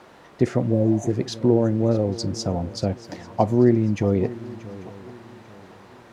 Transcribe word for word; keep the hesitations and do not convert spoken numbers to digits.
different ways of exploring worlds and so on. So I've really enjoyed it.